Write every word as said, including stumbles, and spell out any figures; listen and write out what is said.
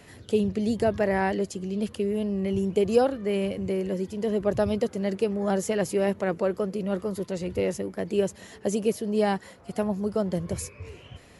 que implica para los chiquilines que viven en el interior de, de los distintos departamentos tener que mudarse a las ciudades para poder continuar con sus trayectorias educativas. Así que es un día que estamos muy contentos.